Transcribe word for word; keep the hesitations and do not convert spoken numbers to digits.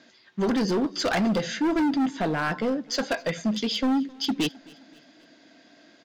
wurde so zu einem der führenden Verlage zur Veröffentlichung Tibet.